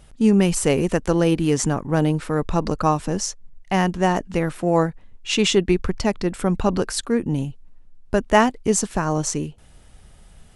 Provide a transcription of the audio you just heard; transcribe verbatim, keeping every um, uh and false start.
You may say that the lady is not running for a public office, and that, therefore, she should be protected from public scrutiny, but that is a fallacy.